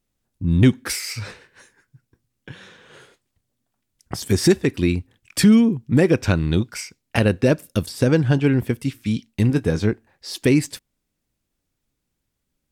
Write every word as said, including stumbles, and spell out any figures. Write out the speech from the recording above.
nukes. Specifically, two megaton nukes at a depth of seven hundred fifty feet in the desert, spaced